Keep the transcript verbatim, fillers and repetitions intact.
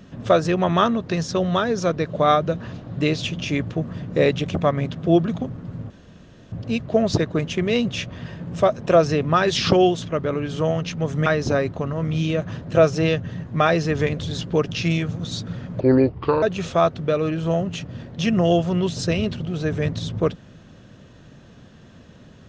fazer uma manutenção mais adequada deste tipo é, de equipamento público e, consequentemente, trazer mais shows para Belo Horizonte, movimentar mais a economia, trazer mais eventos esportivos, colocar de fato Belo Horizonte de novo no centro dos eventos esportivos.